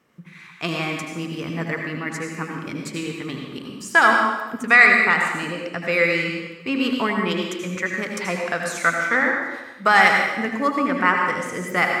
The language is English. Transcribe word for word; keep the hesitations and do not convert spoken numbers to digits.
and maybe another beam or two coming into the main beam. So it's a very fascinating, a very maybe ornate, intricate type of structure. But the cool thing about this is that